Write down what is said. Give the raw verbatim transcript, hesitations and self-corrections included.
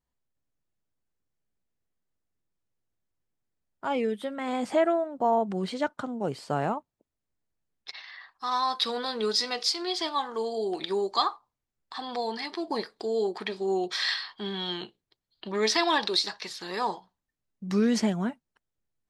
아, 요즘에 새로운 거 뭐 시작한 거 있어요? 아, 저는 요즘에 취미생활로 요가 한번 해보고 있고, 그리고, 음, 물생활도 시작했어요. 물 생활?